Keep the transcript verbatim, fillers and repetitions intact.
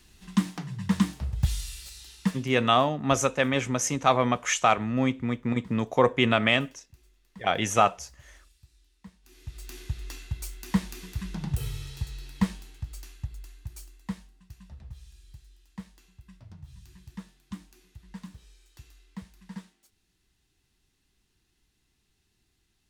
Um dia não, mas até mesmo assim estava-me a custar muito, muito, muito no corpo e na mente. Yeah, exato.